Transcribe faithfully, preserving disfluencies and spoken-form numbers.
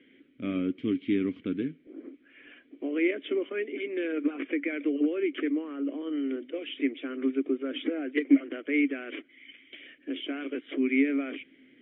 ترکیه رخ داده؟ واقعیت شو بخواین این بحث گرد و غباری که ما الان داشتیم چند روز گذشته از یک منطقه‌ای در شرق سوریه و